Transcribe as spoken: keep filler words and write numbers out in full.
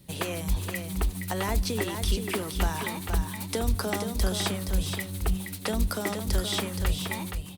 Yeah, yeah. Alaji, keep your bar. Don't come touching me. Don't come touching me.